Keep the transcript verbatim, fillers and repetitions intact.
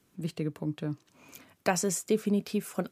wichtige Punkte? Dass es definitiv von